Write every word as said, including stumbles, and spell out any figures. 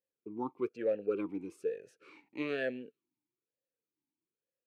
work with you on whatever this is. And